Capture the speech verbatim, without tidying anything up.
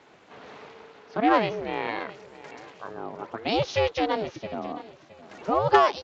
それはですね、あの、練習中なんですけど、動画いっ